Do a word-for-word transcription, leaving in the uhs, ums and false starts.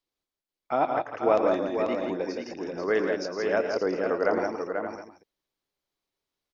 Ha actuado en películas y telenovelas, teatro y programas de